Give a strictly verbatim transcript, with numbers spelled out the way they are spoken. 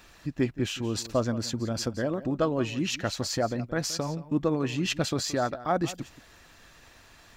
de ter pessoas fazendo a segurança dela, toda a logística associada à impressão, toda a logística associada à distribuição.